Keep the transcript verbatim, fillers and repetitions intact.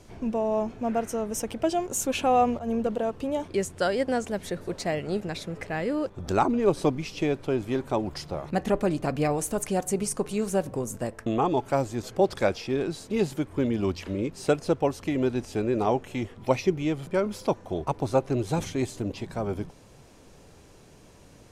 bo ma bardzo wysoki poziom. Słyszałam o nim dobre opinie. Jest to jedna z lepszych uczelni w naszym kraju. Dla mnie osobiście to jest wielka uczta. Metropolita białostocki arcybiskup Józef Guzdek. Mam okazję spotkać się z niezwykłymi ludźmi. Serce polskiej medycyny, nauki właśnie bije w Białymstoku. A poza tym zawsze jestem ciekawy